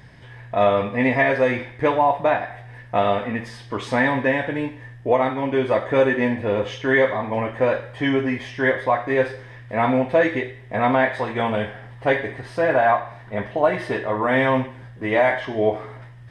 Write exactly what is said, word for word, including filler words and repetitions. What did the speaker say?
Um, and it has a peel-off back, uh, and it's for sound dampening. What I'm going to do is I cut it into a strip. I'm going to cut two of these strips like this, and I'm going to take it and I'm actually going to take the cassette out and place it around the actual